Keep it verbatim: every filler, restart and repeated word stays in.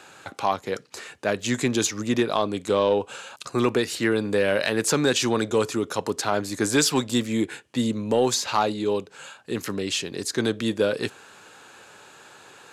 pocket that you can just read it on the go, a little bit here and there, and it's something that you want to go through a couple times because this will give you the most high yield information. It's going to be the if